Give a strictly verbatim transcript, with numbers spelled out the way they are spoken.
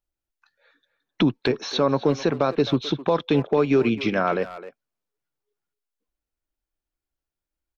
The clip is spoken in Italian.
Tutte sono conservate sul supporto in cuoio originale.